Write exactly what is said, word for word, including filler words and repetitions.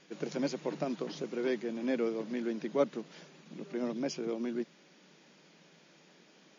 de trece meses. Por tanto, se prevé que en enero de dos mil veinticuatro, en los primeros meses de dos mil veinticuatro,